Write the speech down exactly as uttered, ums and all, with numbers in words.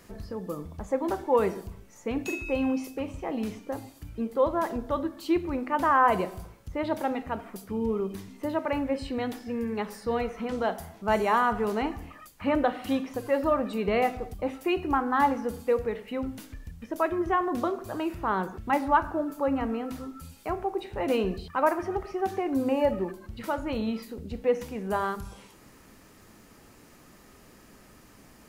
do seu banco. A segunda coisa, sempre tem um especialista em, toda, em todo tipo, em cada área, seja para mercado futuro, seja para investimentos em ações, renda variável, né? Renda fixa, tesouro direto. É feita uma análise do teu perfil. Você pode me dizer, ah, no banco também faz, mas o acompanhamento é um pouco diferente. Agora, você não precisa ter medo de fazer isso, de pesquisar.